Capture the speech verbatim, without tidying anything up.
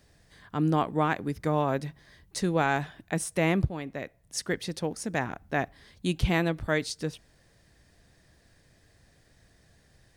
I'm not right with God, to a, a standpoint that Scripture talks about, that you can approach the